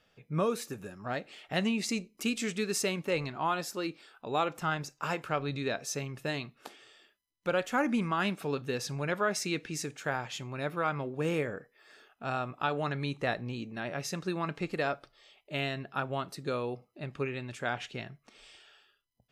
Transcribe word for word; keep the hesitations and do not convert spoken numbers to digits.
Most of them, right? And then you see teachers do the same thing. And honestly, a lot of times I probably do that same thing. But I try to be mindful of this. And whenever I see a piece of trash and whenever I'm aware, um, I want to meet that need. And I, I simply want to pick it up and I want to go and put it in the trash can.